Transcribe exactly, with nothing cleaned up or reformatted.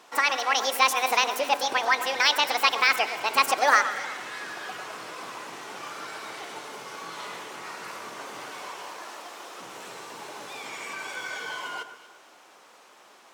Time in the morning heat session in this event in two fifteen point one two, nine tenths of a second faster than test chip Luha.